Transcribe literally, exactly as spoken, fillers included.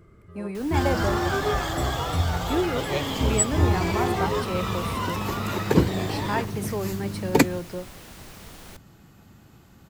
Yuyu nerede? Yuyu uyanır uyanmaz bahçeye koştu. Güneş herkesi oyuna çağırıyordu.